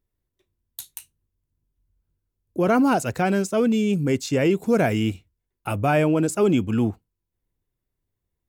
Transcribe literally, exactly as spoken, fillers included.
Ƙorama a tsakanin tsauni mai ciyayi koraye a bayan wani tsauni bulu.